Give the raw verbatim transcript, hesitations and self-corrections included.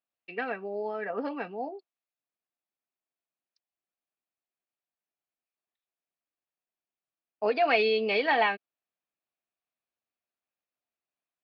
Tiền đó mày mua đủ thứ mày muốn. Ủa chứ mày nghĩ là làm